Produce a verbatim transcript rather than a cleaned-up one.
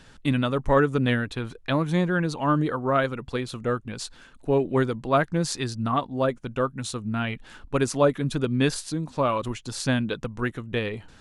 In another part of the narrative, Alexander and his army arrive at a place of darkness, quote, where the blackness is not like the darkness of night, but is like unto the mists and clouds which descend at the break of day.